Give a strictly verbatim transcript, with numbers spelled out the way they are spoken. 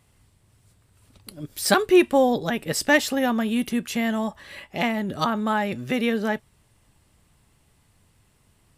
Some people, like, especially on my YouTube channel and on my videos I